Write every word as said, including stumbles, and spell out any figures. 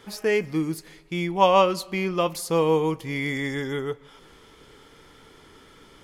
they lose, he was beloved so dear.